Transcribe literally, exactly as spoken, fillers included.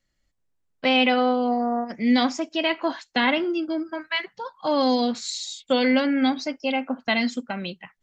pero no se quiere acostar en ningún momento o solo no se quiere acostar en su camita.